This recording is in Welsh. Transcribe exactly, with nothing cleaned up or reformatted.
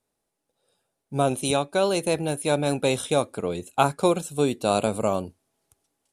Mae'n ddiogel ei ddefnyddio mewn beichiogrwydd ac wrth fwydo ar y fron.